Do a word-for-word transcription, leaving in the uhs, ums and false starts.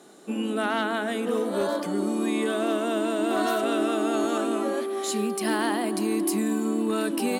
Light overthrew you. She tied you to a kid.